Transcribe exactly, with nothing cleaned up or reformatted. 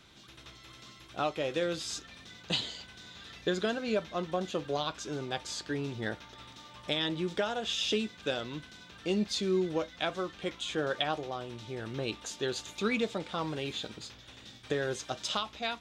Okay, there's there's going to be a, a bunch of blocks in the next screen here, and you've got to shape them into whatever picture Adeline here makes. There's three different combinations. There's a top half